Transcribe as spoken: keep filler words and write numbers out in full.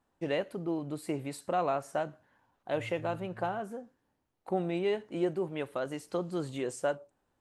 direto do, do serviço pra lá, sabe? Aí eu chegava em casa, comia e ia dormir. Eu fazia isso todos os dias, sabe?